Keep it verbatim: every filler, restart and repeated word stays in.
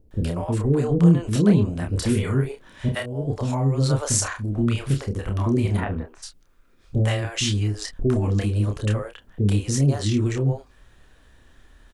can offer Wilbun inflame them to fury, and all the horrors of a sack will be inflicted upon the inhabitants. There she is, poor lady on the turret, gazing as usual.